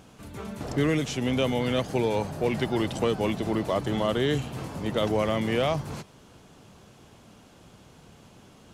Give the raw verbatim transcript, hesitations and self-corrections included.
პირველ რიგში მინდა მოვინახულო პოლიტიკური თხოვე, პოლიტიკური პატიმარი ნიკა გვარამია.